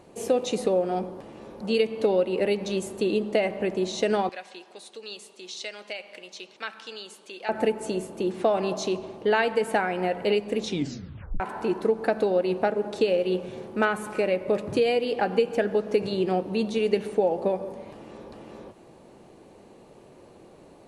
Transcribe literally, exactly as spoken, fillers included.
Ci sono direttori, registi, interpreti, scenografi, costumisti, scenotecnici, macchinisti, attrezzisti, fonici, light designer, elettricisti, truccatori, parrucchieri, maschere, portieri, addetti al botteghino, vigili del fuoco.